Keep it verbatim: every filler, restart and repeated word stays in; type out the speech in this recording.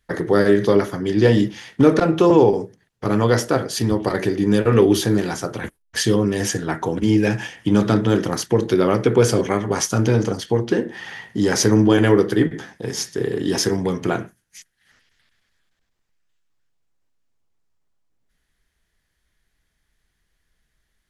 para que pueda ir toda la familia y no tanto para no gastar, sino para que el dinero lo usen en las atracciones, en la comida y no tanto en el transporte. La verdad te puedes ahorrar bastante en el transporte y hacer un buen Eurotrip, este, y hacer un buen plan.